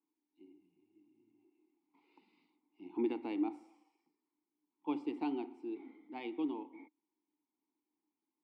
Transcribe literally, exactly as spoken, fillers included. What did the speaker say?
褒めたたえます。こうしてさんがつだいごの